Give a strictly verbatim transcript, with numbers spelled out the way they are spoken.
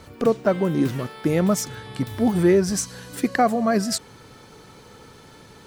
protagonismo a temas que, por vezes, ficavam mais